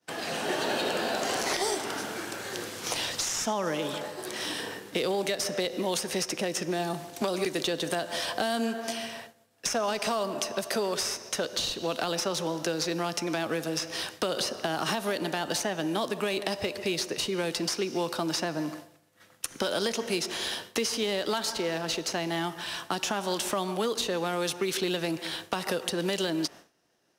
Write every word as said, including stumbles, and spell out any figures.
Sorry. It all gets a bit more sophisticated now. Well, you're the judge of that. Um, so I can't, of course, touch what Alice Oswald does in writing about rivers, but uh, I have written about the Severn, not the great epic piece that she wrote in Sleepwalk on the Severn, but a little piece. This year, last year, I should say now, I travelled from Wiltshire, where I was briefly living, back up to the Midlands.